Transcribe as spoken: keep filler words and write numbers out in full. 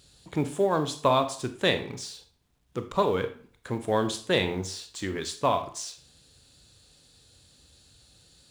conforms thoughts to things. The poet conforms things to his thoughts.